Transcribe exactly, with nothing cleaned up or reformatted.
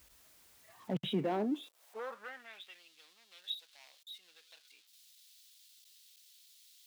Així doncs, l'ordre no esdevingué un honor estatal, sinó de partit.